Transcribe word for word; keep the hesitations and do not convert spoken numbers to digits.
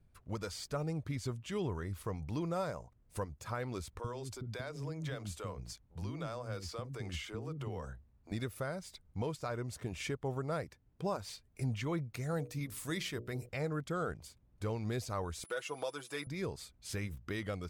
with a stunning piece of jewelry from Blue Nile. From timeless pearls to dazzling gemstones, Blue Nile has something she'll adore. Need it fast? Most items can ship overnight. Plus, enjoy guaranteed free shipping and returns. Don't miss our special Mother's Day deals. Save big on the